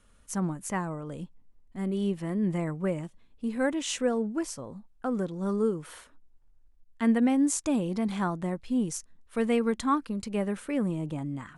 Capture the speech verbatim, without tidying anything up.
somewhat sourly, and even therewith he heard a shrill whistle a little aloof. And the men stayed and held their peace, for they were talking together freely again now.